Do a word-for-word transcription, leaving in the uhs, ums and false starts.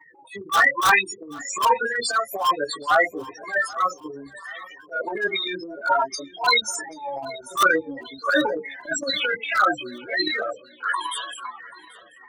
to write lines in slow position form that's right with M S Husband. Uh, we're going to be using um, some points and some other information. So anyway, that's what we're going to challenge you. There you go.